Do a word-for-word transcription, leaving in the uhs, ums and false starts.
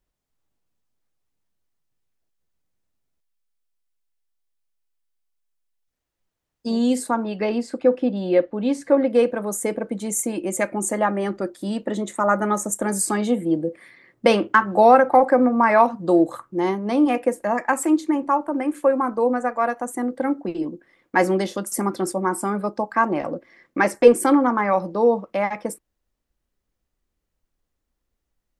Isso, amiga, é isso que eu queria. Por isso que eu liguei para você para pedir esse, esse aconselhamento aqui, para a gente falar das nossas transições de vida. Bem, agora qual que é o meu maior dor, né? Nem é que a, a sentimental também foi uma dor, mas agora está sendo tranquilo. Mas não deixou de ser uma transformação e vou tocar nela. Mas pensando na maior dor, é a questão